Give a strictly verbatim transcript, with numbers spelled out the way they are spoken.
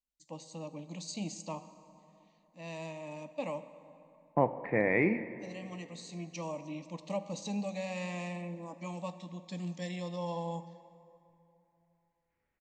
risposta da quel grossista. Eh, però Ok. vedremo nei prossimi giorni. Purtroppo, essendo che abbiamo fatto tutto in un periodo